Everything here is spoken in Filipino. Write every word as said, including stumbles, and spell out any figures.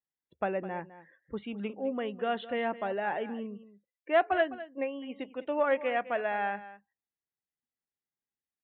pala na posibleng, oh my gosh, kaya pala, I mean, kaya pala naiisip ko to or kaya pala